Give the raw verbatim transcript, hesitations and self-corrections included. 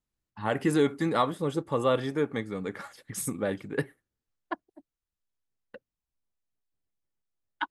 Herkese öptün abi, sonuçta pazarcıyı da öpmek zorunda kalacaksın belki de.